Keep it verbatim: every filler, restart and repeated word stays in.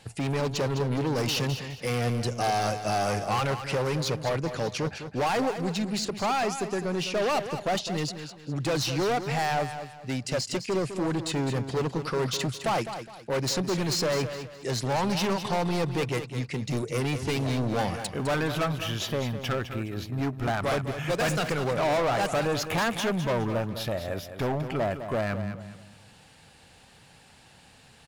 female genital mutilation and uh, uh, honor killings are part of the culture. Why would you be surprised that they're going to show up? The question is, does Europe have the testicular fortitude and political courage to fight? Or are they simply going to say, as long as you don't call me a bigot, you can do anything you want? Well, as long as you stay in Turkey is new plan. Right, but, but that's but, not going to work. All right, that's but as Catherine Boland says, don't let Graham